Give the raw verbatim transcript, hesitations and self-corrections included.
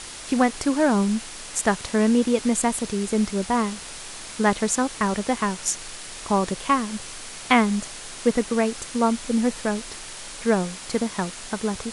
She went to her own, stuffed her immediate necessities into a bag, let herself out of the house, called a cab, and, with a great lump in her throat, drove to the help of Letty.